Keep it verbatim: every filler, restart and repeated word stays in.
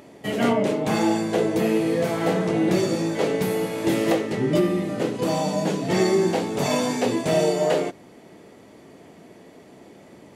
They don't like the way I'm living. Please don't hear from the boy.